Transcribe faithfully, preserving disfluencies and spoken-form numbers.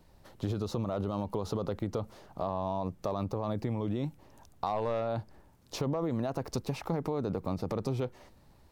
Čiže to som rád, že mám okolo seba takýto uh, talentovaný tým ľudí. Ale čo baví mňa, tak to ťažko aj povedať dokonca, pretože